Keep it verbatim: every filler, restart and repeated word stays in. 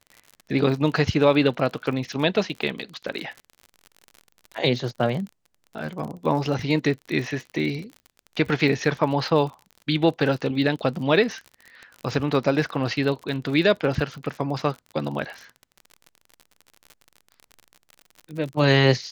Te digo, nunca he sido ávido para tocar un instrumento, así que me gustaría. Eso está bien. A ver, vamos, vamos, la siguiente es este, ¿qué prefieres, ser famoso vivo pero te olvidan cuando mueres? ¿O ser un total desconocido en tu vida pero ser súper famoso cuando mueras? Pues